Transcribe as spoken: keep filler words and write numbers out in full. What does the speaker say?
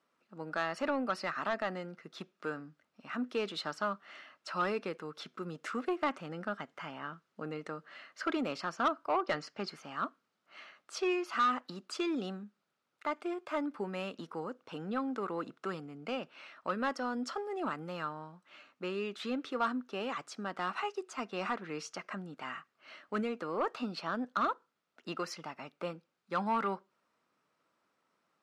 뭔가 새로운 것을 알아가는 그 기쁨 함께 해주셔서 저에게도 기쁨이 두 배가 되는 것 같아요. 오늘도 소리 내셔서 꼭 연습해 주세요. 칠사이칠 님, 따뜻한 봄에 이곳 백령도로 입도했는데 얼마 전 첫눈이 왔네요. 매일 지엠피와 함께 아침마다 활기차게 하루를 시작합니다. 오늘도 텐션 업! 이곳을 나갈 땐 영어로